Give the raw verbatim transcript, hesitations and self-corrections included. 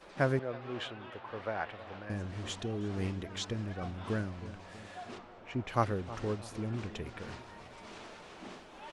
Having unloosened the cravat of the man who still remained extended on the ground, she tottered towards the Undertaker.